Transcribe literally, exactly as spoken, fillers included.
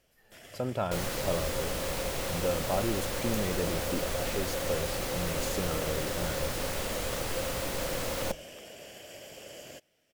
Sometimes, however, the body was cremated with the ashes placed in the incinerator urn.